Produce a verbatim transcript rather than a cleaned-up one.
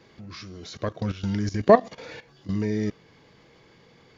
je sais pas quand je ne les ai pas, mais